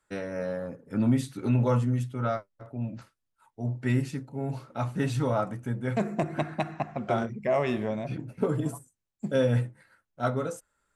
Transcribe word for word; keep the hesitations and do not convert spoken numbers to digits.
É, Eu não misturo, eu não gosto de misturar com o peixe com a feijoada, entendeu? Também Aí, fica horrível, né? tipo isso. É, agora sim.